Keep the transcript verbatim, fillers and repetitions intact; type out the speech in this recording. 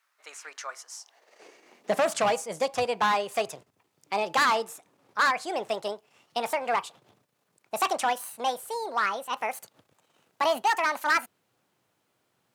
These three choices. The first choice is dictated by Satan, and it guides our human thinking in a certain direction. The second choice may seem wise at first, but it is built around the philosophy